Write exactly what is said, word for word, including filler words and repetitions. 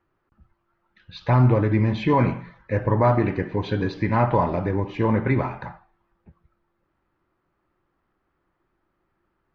Stando alle dimensioni, è probabile che fosse destinato alla devozione privata.